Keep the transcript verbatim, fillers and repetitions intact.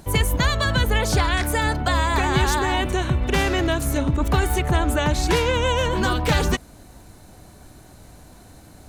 Снова возвращаться в бар. Конечно, это временно все, вы в гости к нам зашли, но каждый